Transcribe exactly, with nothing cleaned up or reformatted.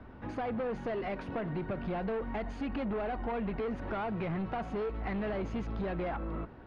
Cyber cell expert Deepak Yadav, HC के द्वारा call details का गहनता से एनालिसिस किया गया।